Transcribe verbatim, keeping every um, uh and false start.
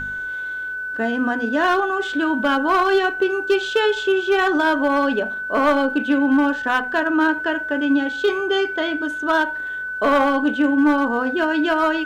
Kai man jaunu šliubavojo, penki šeši žėlavojo, ok, džiūmo šakar makar, kad ne šiandien tai bus vak, ok, džiūmo ojojoj,